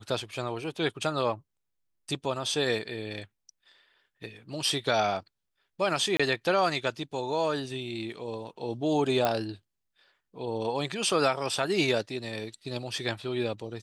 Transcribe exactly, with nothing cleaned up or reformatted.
Estás escuchando vos. Yo estoy escuchando tipo, no sé, eh, eh, música, bueno, sí, electrónica, tipo Goldie o, o Burial, o, o incluso la Rosalía tiene, tiene música influida por,